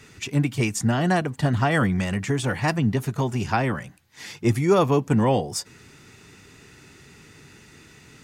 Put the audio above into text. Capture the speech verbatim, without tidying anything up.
which indicates nine out of ten hiring managers are having difficulty hiring. If you have open roles,